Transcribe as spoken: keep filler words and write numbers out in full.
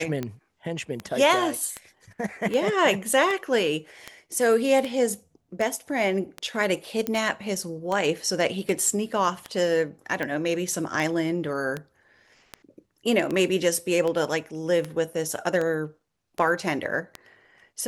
henchman, henchman type yes. guy. Yeah, exactly. So he had his best friend try to kidnap his wife so that he could sneak off to, I don't know, maybe some island or, you know, maybe just be able to like live with this other bartender. So